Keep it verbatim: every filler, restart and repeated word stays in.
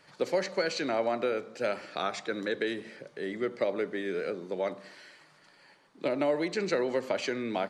The first question I wanted to ask, and maybe he would probably be the, the one. The Norwegians are overfishing